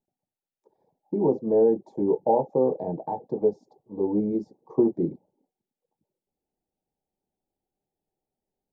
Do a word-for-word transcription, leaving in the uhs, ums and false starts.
He was married to author and activist Louise Kruppe.